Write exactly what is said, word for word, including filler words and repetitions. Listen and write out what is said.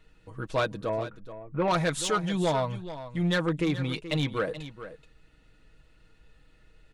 replied the dog. Though I have served you long, you never gave me any bread.